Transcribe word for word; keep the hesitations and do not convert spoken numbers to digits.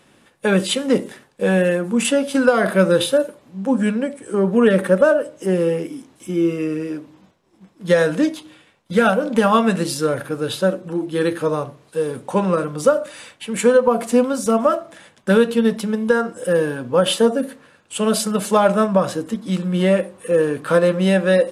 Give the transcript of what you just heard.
Evet, şimdi e, bu şekilde arkadaşlar bugünlük e, buraya kadar e, e, geldik. Yarın devam edeceğiz arkadaşlar bu geri kalan e, konularımıza. Şimdi şöyle baktığımız zaman devlet yönetiminden e, başladık. Sonra sınıflardan bahsettik. İlmiye, e, kalemiye ve